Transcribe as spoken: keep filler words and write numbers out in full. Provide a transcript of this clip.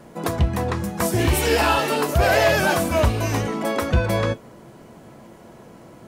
See all the favor from you.